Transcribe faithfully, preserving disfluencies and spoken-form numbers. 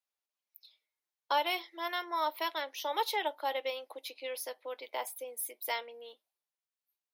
آره منم موافقم. شما چرا کار به این کوچیکی رو سپردی دست این سیب زمینی؟